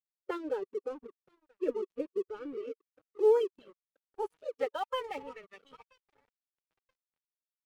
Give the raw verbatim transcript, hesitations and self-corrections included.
تنگ آ چکا ہوں کہ مجھے دکان میں کوئی چیز اس کی جگہ پر نہیں مل رہی ہے۔